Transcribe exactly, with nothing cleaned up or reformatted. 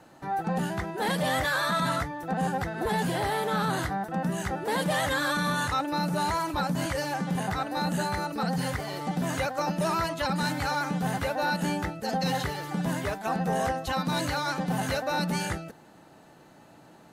مجانا مجانا مجانا المازال مازية المازال مازية يا كمبون جمانيا يا بادي تنقش يا كمبون جمانيا يا بادي